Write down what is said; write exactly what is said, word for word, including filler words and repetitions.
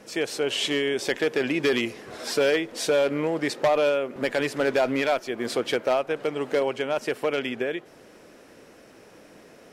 Să-și secrete liderii săi, să nu dispară mecanismele de admirație din societate, pentru că o generație fără lideri